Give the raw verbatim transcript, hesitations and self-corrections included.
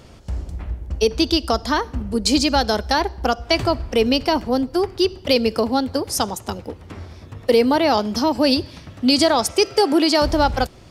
एतिकी कथा बुझीजिबा दरकार प्रत्येक प्रेमिका हुंतु कि प्रेमिक हुंतु समस्तंकु। प्रेम रे अंध होई निजर अस्तित्व भूली जाउथबा